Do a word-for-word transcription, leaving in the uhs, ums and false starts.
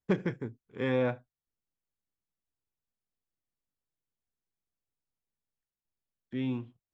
É, sim.